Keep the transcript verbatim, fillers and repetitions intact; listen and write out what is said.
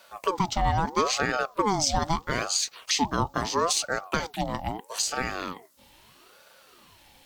după celelalte șele până în ziua de azi și au ajuns în Tarkina în Israel.